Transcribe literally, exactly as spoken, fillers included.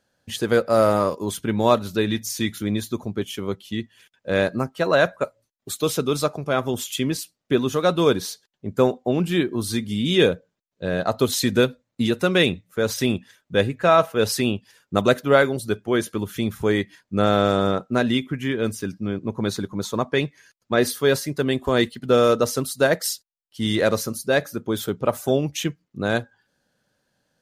A gente teve uh, os primórdios da Elite Six, o início do competitivo aqui. É, naquela época, os torcedores acompanhavam os times pelos jogadores. Então, onde o Zig ia, é, a torcida ia também. Foi assim B R K, foi assim na Black Dragons, depois, pelo fim, foi na, na Liquid. Antes, ele, no começo, ele começou na PEN. Mas foi assim também com a equipe da, da Santos Dex, que era Santos Dex, depois foi para Fonte, né?